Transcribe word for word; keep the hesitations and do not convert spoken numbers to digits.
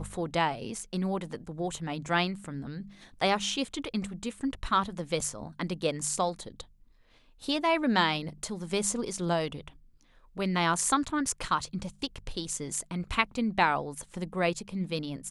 for days in order that the water may drain from them, they are shifted into a different part of the vessel and again salted. Here they remain till the vessel is loaded, when they are sometimes cut into thick pieces and packed in barrels for the greater convenience